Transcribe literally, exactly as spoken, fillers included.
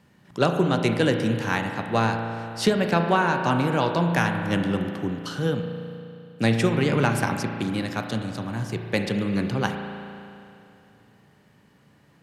แล้วคุณมาร์ตินก็เลยทิ้งท้ายนะครับว่าเชื่อไหมครับว่าตอนนี้เราต้องการเงินลงทุนเพิ่มในช่วงระยะเวลาสามสิบปีนี้นะครับจนถึงสองพันห้าสิบเป็นจำนวนเงินเท่าไหร่